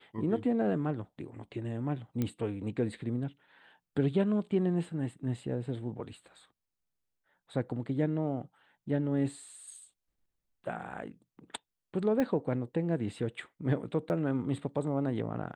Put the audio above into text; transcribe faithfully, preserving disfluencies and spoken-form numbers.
Y Ok. no tiene nada de malo, digo, no tiene de malo, ni estoy, ni que discriminar, pero ya no tienen esa ne- necesidad de ser futbolistas. O sea, como que ya no, ya no es, ay, pues lo dejo cuando tenga dieciocho. Me- total, me- mis papás me van a llevar a,